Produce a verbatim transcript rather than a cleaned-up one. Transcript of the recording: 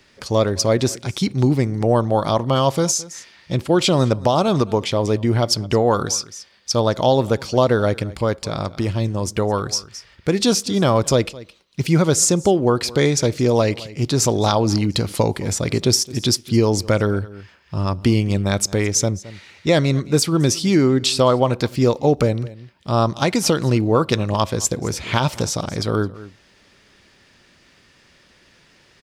clutter. So I just, I keep moving more and more out of my office. And fortunately, in the bottom of the bookshelves, I do have some doors. So like all of the clutter I can put uh, behind those doors. But it just, you know, it's like, if you have a simple workspace, I feel like it just allows you to focus. Like it just, it just feels better uh, being in that space. And yeah, I mean, this room is huge, so I want it to feel open. Um, I could certainly work in an office that was half the size or